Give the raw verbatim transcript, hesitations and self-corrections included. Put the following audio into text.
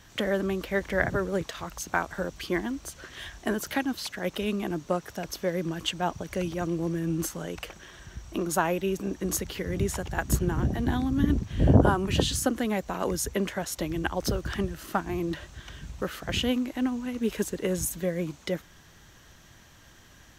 the main character ever really talks about her appearance, and it's kind of striking in a book that's very much about like a young woman's like anxieties and insecurities that that's not an element, um, which is just something I thought was interesting and also kind of find refreshing in a way, because it is very different.